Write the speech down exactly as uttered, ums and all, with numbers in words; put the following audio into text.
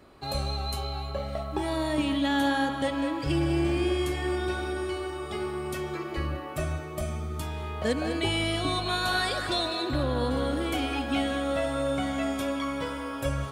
Ngài là tình yêu, tình yêu mãi không đổi.